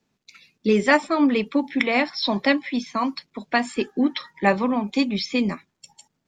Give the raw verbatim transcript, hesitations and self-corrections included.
Les assemblées populaires sont impuissantes pour passer outre la volonté du Sénat.